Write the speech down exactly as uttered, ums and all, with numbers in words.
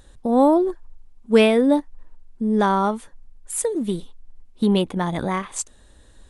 All will love Sylvie, he made them out at last.